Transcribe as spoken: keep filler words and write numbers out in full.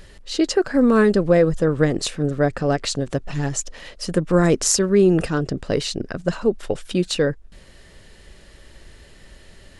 She took her mind away with a wrench from the recollection of the past to the bright, serene contemplation of the hopeful future.